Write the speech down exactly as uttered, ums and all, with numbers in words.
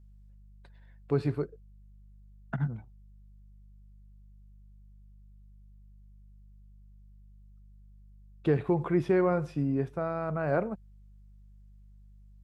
Pues sí fue. Que es con Chris Evans y esta Ana de Armas.